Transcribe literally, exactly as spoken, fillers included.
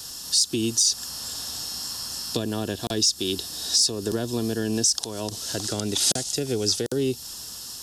speeds, but not at high speed. So the rev limiter in this coil had gone defective. It was very